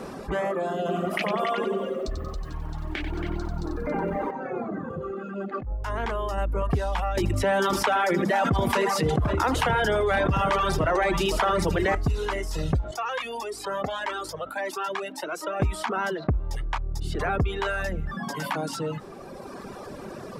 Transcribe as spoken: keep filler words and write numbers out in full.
better for you. I know I broke your heart, you can tell I'm sorry, but that won't fix it. I'm trying to right my wrongs, but I write these songs hoping that you listen. Saw you with someone else, I'ma crash my whip till I saw you smiling. Should I be lying if I said